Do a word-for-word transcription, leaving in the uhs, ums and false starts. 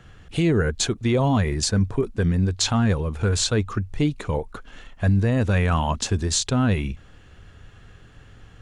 Hera took the eyes and put them in the tail of her sacred peacock, and there they are to this day.